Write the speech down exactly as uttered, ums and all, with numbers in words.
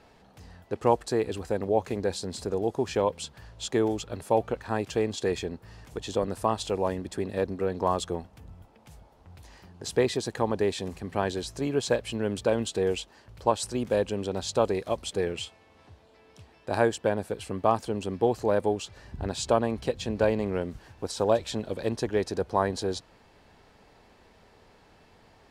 The property is within walking distance to the local shops, schools and Falkirk High train station, which is on the faster line between Edinburgh and Glasgow. The spacious accommodation comprises three reception rooms downstairs, plus three bedrooms and a study upstairs. The house benefits from bathrooms on both levels and a stunning kitchen dining room with selection of integrated appliances